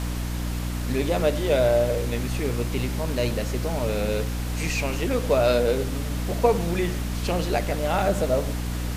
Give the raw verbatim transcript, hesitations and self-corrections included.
Le gars m'a dit euh, mais monsieur, votre téléphone là il a sept ans, euh, juste changez-le quoi. Euh, pourquoi vous voulez changer la caméra? Ça va vous